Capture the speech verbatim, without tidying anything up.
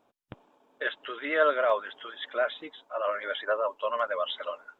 Estudia el grau d'Estudis Clàssics a la Universitat Autònoma de Barcelona.